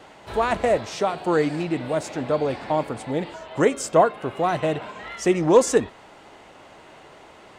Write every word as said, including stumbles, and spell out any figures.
Flathead shot for a needed Western double A conference win. Great start for Flathead. Sadie Wilson